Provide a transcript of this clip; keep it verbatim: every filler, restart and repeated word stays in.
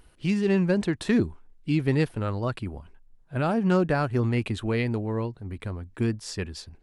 He's an inventor too, even if an unlucky one, and I've no doubt he'll make his way in the world and become a good citizen.